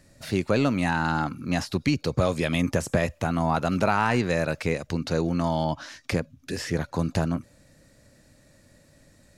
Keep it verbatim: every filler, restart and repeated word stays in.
Sì, quello mi ha, mi ha stupito. Poi ovviamente aspettano Adam Driver, che appunto è uno che si raccontano